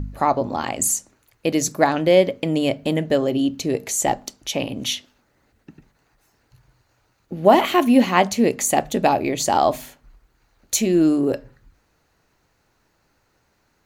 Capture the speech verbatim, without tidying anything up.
problem lies. It is grounded in the inability to accept change. What have you had to accept about yourself to